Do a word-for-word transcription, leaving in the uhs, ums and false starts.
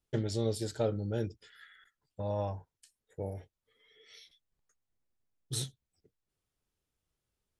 Ja, besonders jetzt gerade im Moment. Ah, boah. S-